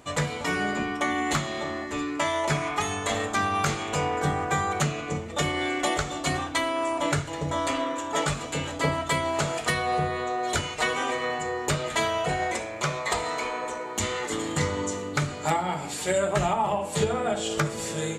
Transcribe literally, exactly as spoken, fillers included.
I fell off your feet.